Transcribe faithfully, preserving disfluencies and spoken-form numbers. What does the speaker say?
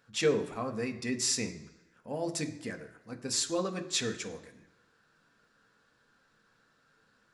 Jove, how they did sing, all together, like the swell of a church organ.